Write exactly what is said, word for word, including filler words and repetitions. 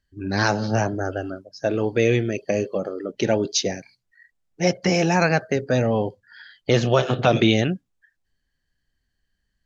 Nada, nada, nada. O sea, lo veo y me cae gordo, lo quiero abuchear. Vete, lárgate, pero es bueno también.